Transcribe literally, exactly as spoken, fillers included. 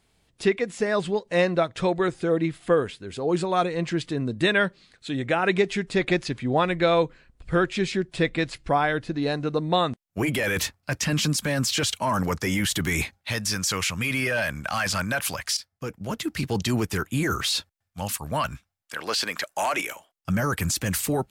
Ticket sales will end October thirty-first. There's always a lot of interest in the dinner, so you got to get your tickets. If you want to go, purchase your tickets prior to the end of the month. We get it. Attention spans just aren't what they used to be. Heads in social media and eyes on Netflix. But what do people do with their ears? Well, for one, they're listening to audio. Americans spend four